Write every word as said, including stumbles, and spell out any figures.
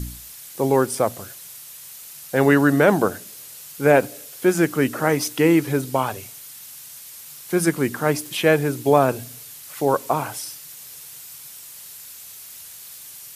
the Lord's Supper. And we remember that physically Christ gave his body. Physically Christ shed his blood for us.